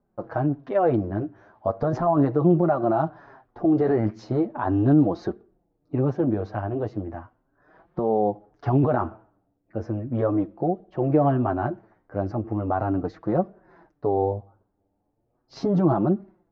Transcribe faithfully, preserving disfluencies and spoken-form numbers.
깨어있는 어떤 상황에도 흥분하거나 통제를 잃지 않는 모습, 이런 것을 묘사하는 것입니다. 또 경건함, 이것은 위험 있고 존경할 만한 그런 성품을 말하는 것이고요. 또 신중함은